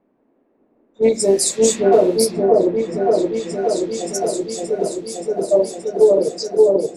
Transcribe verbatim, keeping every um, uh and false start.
Jesus, Jesus, Jesus, Jesus, Jesus, Jesus, Jesus, Jesus, Jesus,